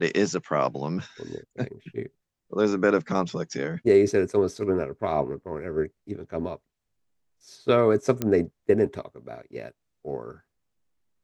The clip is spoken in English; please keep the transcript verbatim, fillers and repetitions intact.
It is a problem. Shoot. Well, there's a bit of conflict here. Yeah, you said it's almost certainly not a problem. It won't ever even come up. So it's something they didn't talk about yet, or